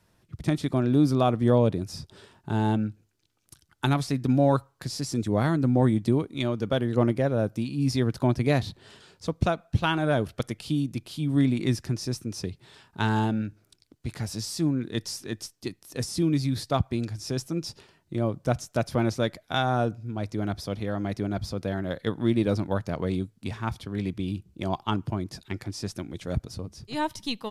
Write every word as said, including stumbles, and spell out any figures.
you're potentially going to lose a lot of your audience. Um, and obviously, the more consistent you are and the more you do it, you know, the better you're going to get at it, the easier it's going to get. So pl- plan it out. But the key, the key really is consistency. Um, because as soon it's, it's it's as soon as you stop being consistent, you know, that's that's when it's like, uh, I might do an episode here, I might do an episode there, and it really doesn't work that way. You you have to really be, you know, on point and consistent with your episodes. You have to keep going.